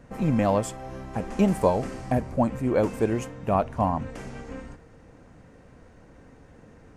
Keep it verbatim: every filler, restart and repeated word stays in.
email us at info at point view outfitters dot com.